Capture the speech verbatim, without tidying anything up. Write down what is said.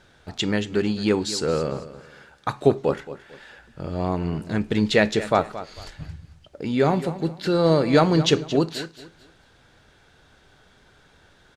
ce mi-aș dori eu să acopăr um, prin ceea ce fac. Eu am făcut, eu am început